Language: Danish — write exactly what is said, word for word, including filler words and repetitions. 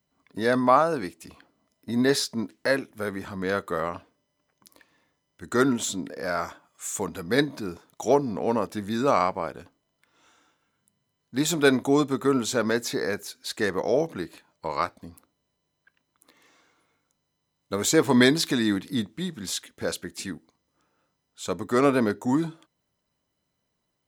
Ja, meget vigtig. I næsten alt, hvad vi har med at gøre. Begyndelsen er fundamentet, grunden under det videre arbejde. Ligesom den gode begyndelse er med til at skabe overblik og retning. Når vi ser på menneskelivet i et bibelsk perspektiv, så begynder det med Gud,